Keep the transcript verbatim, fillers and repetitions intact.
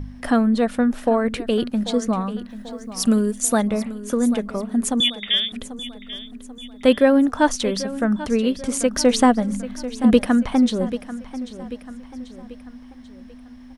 Cones are from four to eight inches long, smooth, slender, cylindrical, and somewhat curved. They grow in clusters of from three to six or seven and become pendulous.